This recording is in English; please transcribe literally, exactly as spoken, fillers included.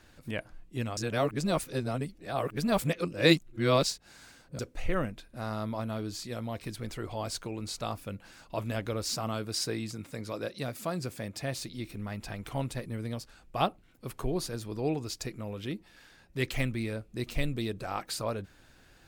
Yeah. You know, said, as a parent, um, I know as you know, my kids went through high school and stuff, and I've now got a son overseas and things like that. You know, phones are fantastic. You can maintain contact and everything else. But of course, as with all of this technology, there can be a there can be a dark side.